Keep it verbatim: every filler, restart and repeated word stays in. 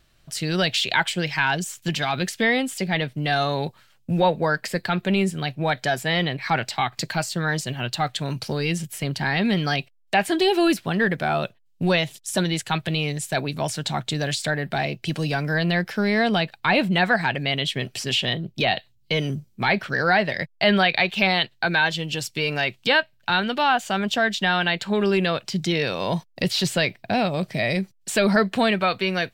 too. Like she actually has the job experience to kind of know what works at companies and like what doesn't, and how to talk to customers and how to talk to employees at the same time. And like, that's something I've always wondered about with some of these companies that we've also talked to that are started by people younger in their career. Like I have never had a management position yet in my career either. And like, I can't imagine just being like, yep, I'm the boss, I'm in charge now, and I totally know what to do. It's just like, oh, okay. So her point about being like,